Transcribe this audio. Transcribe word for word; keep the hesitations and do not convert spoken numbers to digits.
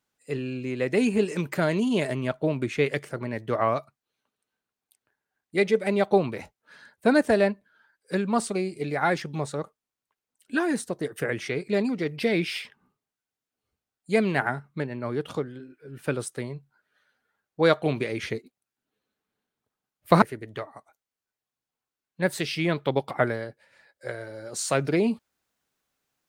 اللي لديه الإمكانية أن يقوم بشيء أكثر من الدعاء يجب أن يقوم به. فمثلا المصري اللي عايش بمصر لا يستطيع فعل شيء لأن يوجد جيش يمنعه من أنه يدخل فلسطين ويقوم بأي شيء، فهذا بالدعاء. نفس الشيء ينطبق على الصدري